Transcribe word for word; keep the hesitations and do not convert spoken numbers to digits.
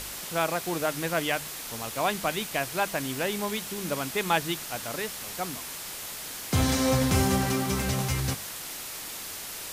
serà recordat més aviat com el que va impedir que Zlatan Ibrahimovic, un davanter màgic, aterrés al Camp Nou.